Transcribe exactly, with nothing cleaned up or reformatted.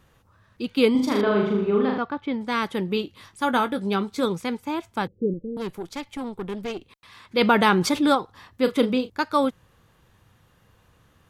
Ý kiến trả lời chủ yếu là do các chuyên gia chuẩn bị, sau đó được nhóm trường xem xét và chuyển cho người phụ trách chung của đơn vị. Để bảo đảm chất lượng, việc chuẩn bị các câu